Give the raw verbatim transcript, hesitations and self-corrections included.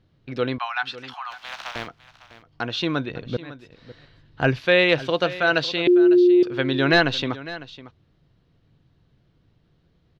גדולים בעולם שהצליחו להוביל אחריהם. אנשים מדהים, אלפי, עשרות אלפי אנשים ומיליוני אנשים.